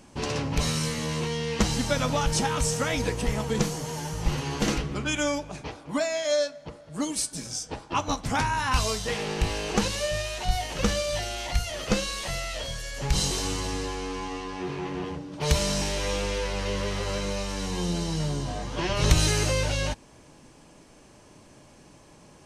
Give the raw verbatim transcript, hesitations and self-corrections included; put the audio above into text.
You better watch how strange they can be. The little red roosters, I'm a proud, yeah.